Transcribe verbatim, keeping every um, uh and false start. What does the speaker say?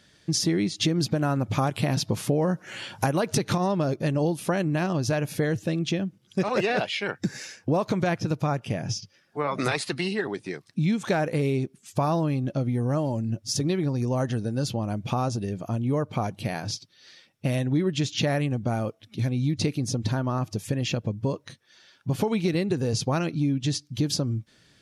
series. Jim's been on the podcast before. I'd like to call him a, an old friend now. Is that a fair thing, Jim? Oh, yeah, sure. Welcome back to the podcast. Well, nice to be here with you. You've got a following of your own, significantly larger than this one, I'm positive, on your podcast. And we were just chatting about kind of you taking some time off to finish up a book. Before we get into this, why don't you just give some